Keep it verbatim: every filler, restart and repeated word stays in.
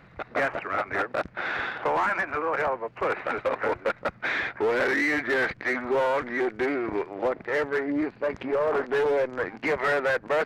guests around here. So I'm in a little hell of a push, Mister President. Well, you just go on, you do whatever you think you ought to do and give her that birthday